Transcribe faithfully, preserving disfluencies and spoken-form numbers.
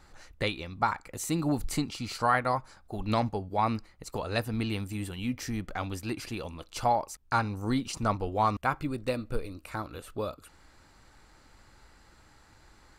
dating back. A single with Tinchy Stryder called Number One. It's got eleven million views on YouTube and was literally on the charts and reached number one. Happy with them putting countless works.